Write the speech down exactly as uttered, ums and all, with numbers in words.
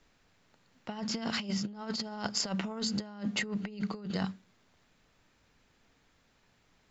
but he's not supposed to be good.